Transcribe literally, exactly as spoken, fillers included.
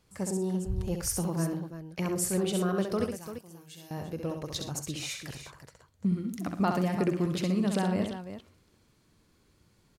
zní, jak z toho ven. Já myslím, že máme tolik zákonů, že by bylo potřeba spíš škrtat. Mm-hmm. A máte nějaké doporučení na závěr?